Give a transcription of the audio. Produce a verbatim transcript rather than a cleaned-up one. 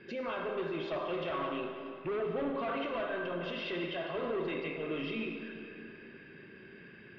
تیم مردم به زیرساخت‌های جهانی. دوم کاری که باید انجام بشه شرکت‌های حوزه تکنولوژی